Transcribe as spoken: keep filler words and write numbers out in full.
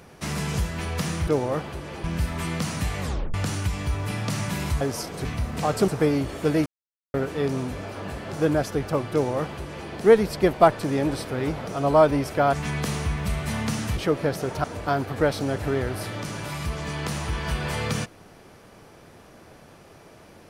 door. I took to be the leader in the Nestlé Tote door, really to give back to the industry and allow these guys to showcase their talent and progress in their careers.